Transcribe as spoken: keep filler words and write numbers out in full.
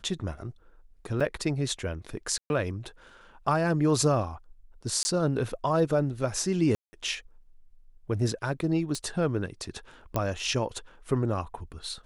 The wretched man, collecting his strength, exclaimed, "I am your Tsar, the son of Ivan Vassilievich," when his agony was terminated by a shot from an arquebus.